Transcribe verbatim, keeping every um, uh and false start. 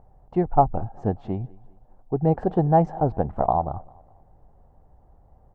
"Dear papa," said she, "would make such a nice husband for Alma."